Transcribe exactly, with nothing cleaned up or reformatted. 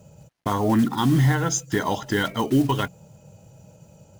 Baron Amherst, der auch der Eroberer